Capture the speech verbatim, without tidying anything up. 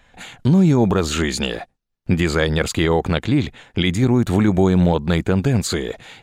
но и образ жизни. Дизайнерские окна Клиль лидируют в любой модной тенденции